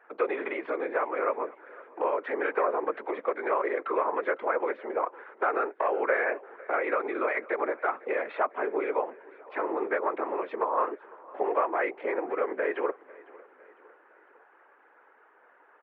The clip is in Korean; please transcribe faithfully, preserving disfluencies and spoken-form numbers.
어떤 일들이 있었는지 한번 여러분 뭐 재미를 떠나서 한번 듣고 싶거든요. 예, 그거 한번 제가 통화해보겠습니다. 나는 어, 올해 아, 이런 일로 액땜을 했다. 예, 샵 팔구일공 장문 백 원 단문 오십 원 콩과 마이케이는 무료입니다. 이쪽으로